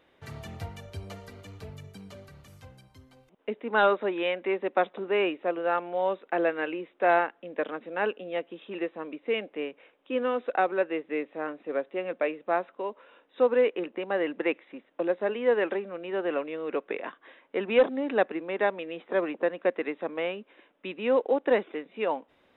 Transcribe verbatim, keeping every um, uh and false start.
Estimados oyentes de Pars Today, saludamos al analista internacional Iñaki Gil de San Vicente, quien nos habla desde San Sebastián, el País Vasco, sobre el tema del Brexit o la salida del Reino Unido de la Unión Europea. El viernes, la primera ministra británica Theresa May pidió otra extensión